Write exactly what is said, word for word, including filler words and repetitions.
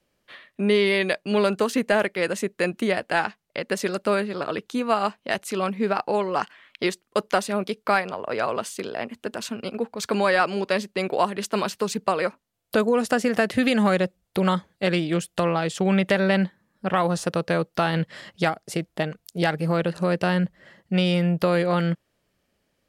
niin mulla on tosi tärkeää sitten tietää, että sillä toisella oli kivaa ja että sillä on hyvä olla. Ja just ottaa se johonkin kainaloon ja olla silleen, että tässä on niin kuin, koska mua jää muuten sitten niin kuin ahdistamaan se tosi paljon. Toi kuulostaa siltä, että hyvin hoidettuna, eli just tollain suunnitellen, rauhassa toteuttaen ja sitten jälkihoidot hoitaen, niin toi on